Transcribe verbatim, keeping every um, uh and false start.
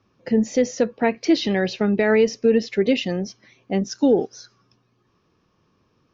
consists of practitioners from various Buddhist traditions and schools.